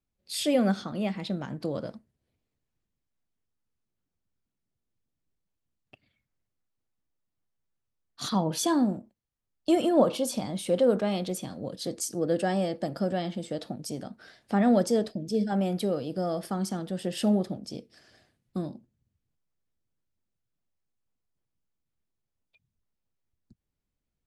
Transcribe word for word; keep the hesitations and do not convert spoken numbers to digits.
适用的行业还是蛮多的。好像，因为因为我之前学这个专业之前，我是我的专业本科专业是学统计的，反正我记得统计方面就有一个方向就是生物统计。嗯。